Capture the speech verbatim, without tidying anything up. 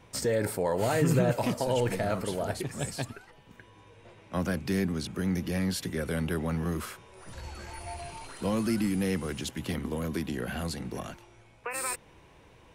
stand for? Why is that all capitalized? All that did was bring the gangs together under one roof. Loyalty to your neighborhood just became loyalty to your housing block.